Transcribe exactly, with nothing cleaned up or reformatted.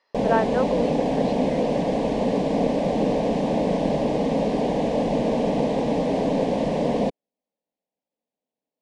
But I have no belief in Christianity.